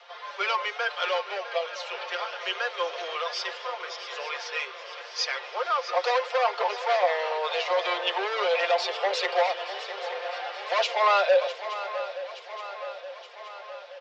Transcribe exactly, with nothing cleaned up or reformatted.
Oui, non, mais même, alors bon, on parle sur le terrain, mais même au, au lancer franc, mais ce qu'ils ont laissé, c'est incroyable. Encore une fois, encore une fois, on, des joueurs de haut niveau, les lancers francs, c'est quoi? Moi, je prends la... Euh,